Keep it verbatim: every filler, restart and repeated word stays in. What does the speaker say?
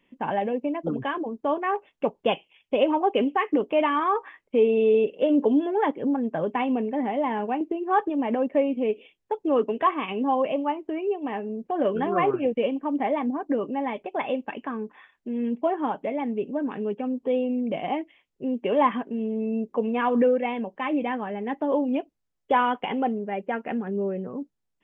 sợ là đôi khi nó cũng ừ. có một số nó trục trặc thì em không có kiểm soát được cái đó. Thì em cũng muốn là kiểu mình tự tay mình có thể là quán xuyến hết, nhưng mà đôi khi thì sức người cũng có hạn thôi. Em quán xuyến nhưng mà số lượng nó quá nhiều thì em không thể làm hết được, nên là chắc là em phải cần um, phối hợp để làm việc với mọi người trong team để um, kiểu là um, cùng nhau đưa ra một cái gì đó gọi là nó tối ưu nhất cho cả mình và cho cả mọi người nữa.